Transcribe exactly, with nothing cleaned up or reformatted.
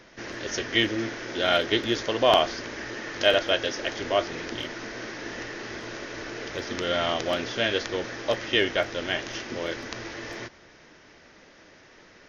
It's a good uh, good use for the boss. Yeah, that's why there's actual boss in the game. Let's do uh, one strand. Let's go up here. We got the match for it.